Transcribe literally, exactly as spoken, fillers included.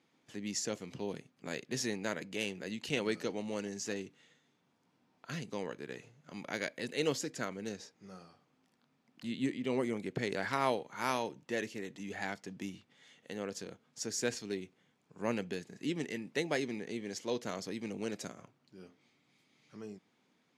to be self-employed. Like, this is not a game. Like, you can't wake up one morning and say, I ain't going to work today. I'm, I got ain't no sick time in this. No. You, you you don't work, you don't get paid. Like, how how dedicated do you have to be in order to successfully run a business? Even in think about even even in slow time, so even in the winter time. Yeah. I mean,